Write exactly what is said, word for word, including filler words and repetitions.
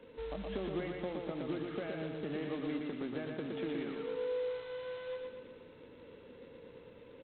I'm so grateful some good friends enabled me to present them to you.